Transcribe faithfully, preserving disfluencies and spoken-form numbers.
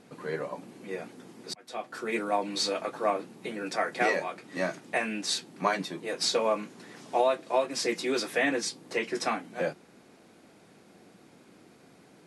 a Kreator album. Yeah. My top Kreator albums uh, across in your entire catalog. Yeah, yeah. And mine too. Yeah. So um, all I all I can say to you as a fan is take your time. Yeah.